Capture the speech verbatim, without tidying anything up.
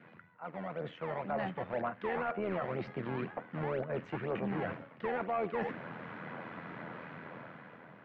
Ακόμα περισσότερο κάνω στο χώμα. Και να... Τι είναι η αγωνιστική μου έτσι, φιλοσοφία. Και να πάω και